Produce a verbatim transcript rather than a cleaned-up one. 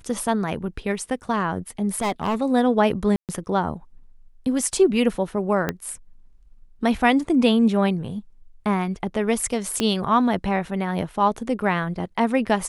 of sunlight would pierce the clouds and set all the little white blooms aglow. It was too beautiful for words. My friend the Dane joined me, and, at the risk of seeing all my paraphernalia fall to the ground at every gust